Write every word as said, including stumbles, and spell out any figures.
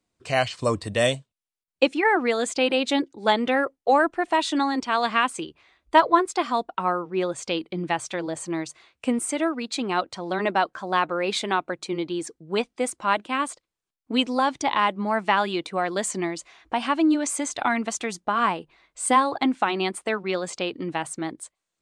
Cash flow today. If you're a real estate agent, lender, or professional in Tallahassee that wants to help our real estate investor listeners, consider reaching out to learn about collaboration opportunities with this podcast. We'd love to add more value to our listeners by having you assist our investors buy, sell, and finance their real estate investments.